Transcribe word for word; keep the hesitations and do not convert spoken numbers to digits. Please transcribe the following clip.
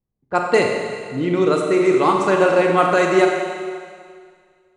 ಕತ್ತೆ, ನೀನು ರಸ್ತೆಲಿ ರಾಂಗ್ ಸೈಡಲ್ಲಿ ರೈಡ್ ಮಾಡ್ತಾ ಇದೀಯ.